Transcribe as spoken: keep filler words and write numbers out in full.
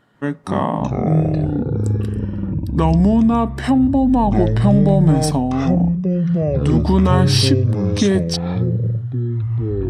그러니까 음, 너무나 평범하고 평범해서 누구나 쉽게